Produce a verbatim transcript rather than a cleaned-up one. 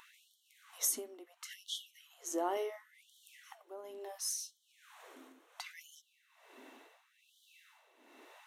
You seem to be touched with a desire and willingness to breathe.